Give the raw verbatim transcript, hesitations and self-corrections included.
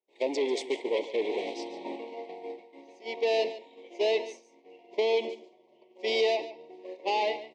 Renzo, you speak about favorites. Sieben, sechs, fünf, vier, drei.